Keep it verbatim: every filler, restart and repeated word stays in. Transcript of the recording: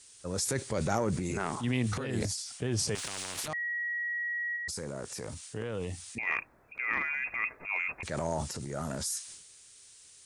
realistic, but that would be. No. You mean Biz? Biz say Tomo. No, say that too. Really? At all, to be honest.